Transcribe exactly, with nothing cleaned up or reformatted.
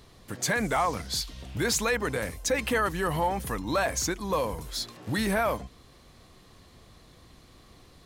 For ten dollars. This Labor Day, take care of your home for less at Lowe's. We help.